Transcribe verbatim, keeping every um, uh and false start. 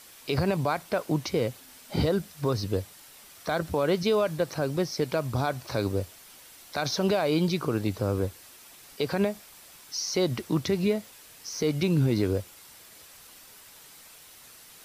এখানে বারটা উঠে হেল্প বসবে, তারপরে যে ওয়ার্ডটা থাকবে সেটা ভার্ব থাকবে, তার সঙ্গে আইএনজি করে দিতে হবে। এখানে সেড উঠে গিয়ে শেডিং হয়ে যাবে।